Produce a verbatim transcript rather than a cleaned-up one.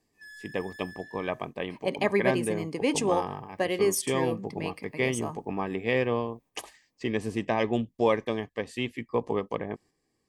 Si te gusta un poco la pantalla un And poco más everybody's an grande, un poco individual, más but it is resolución, un true to poco más make, I guess, pequeño, un a poco más ligero. Si necesitas algún puerto en específico, porque por ejemplo,